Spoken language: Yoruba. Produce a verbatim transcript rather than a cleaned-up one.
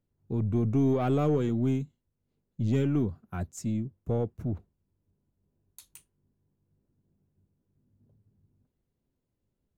òdòdó aláwọ̀ ewé, yẹ́lò àti pọ́pù.